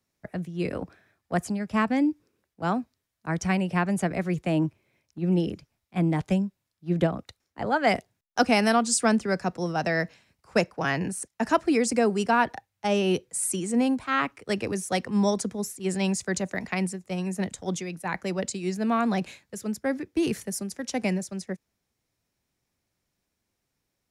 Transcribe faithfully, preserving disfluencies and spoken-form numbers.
of you. What's in your cabin? Well, our tiny cabins have everything you need and nothing you don't. I love it. Okay, and then I'll just run through a couple of other quick ones. A couple years ago, we got a seasoning pack. Like it was like multiple seasonings for different kinds of things, and it told you exactly what to use them on. Like this one's for beef, this one's for chicken, this one's for